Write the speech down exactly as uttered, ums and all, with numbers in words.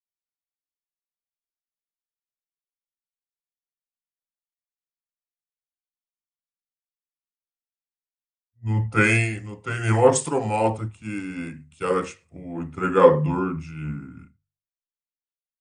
Não tem, não tem nenhum astronauta que, que era tipo entregador de,